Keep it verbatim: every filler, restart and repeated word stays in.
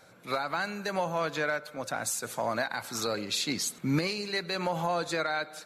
روند مهاجرت متاسفانه افزایشی است. میل به مهاجرت